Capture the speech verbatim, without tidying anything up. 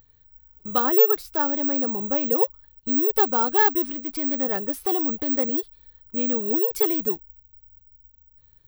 బాలీవుడ్ స్థావరమైన ముంబైలో ఇంత బాగా అభివృద్ధి చెందిన రంగస్థలం ఉంటుందని నేను ఊహించలేదు.